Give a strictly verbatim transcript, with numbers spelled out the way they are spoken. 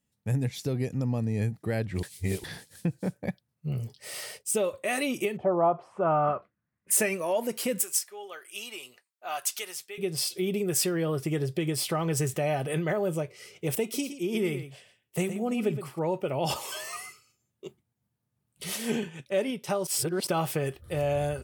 then they're still getting the money gradually. So Eddie interrupts, uh, saying all the kids at school are eating uh, to get as big as eating the cereal is to get as big as strong as his dad. And Marilyn's like, if they keep, keep eating, eating, they, they won't, won't even grow up at all. Eddie tells her stuff it, and